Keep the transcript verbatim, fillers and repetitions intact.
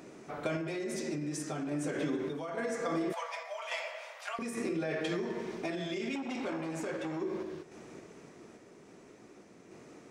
condensed in this condenser tube. The water is coming for the cooling through this inlet tube and leaving the condenser tube